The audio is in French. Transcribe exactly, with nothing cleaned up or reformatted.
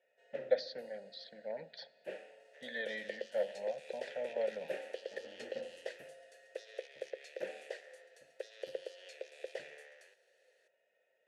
La semaine suivante, il est réélu à voix contre un Wallon.